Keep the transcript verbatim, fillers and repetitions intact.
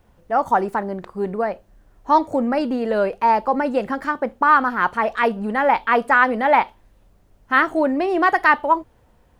แล้วก็ขอรีฟันเงินคืนด้วยห้องคุณไม่ดีเลยแอร์ก็ไม่เย็นข้างๆเป็นป้ามหาภัยไออยู่นั่นแหละไอจามอยู่นั่นแหละฮะคุณไม่มีมาตรการป้อง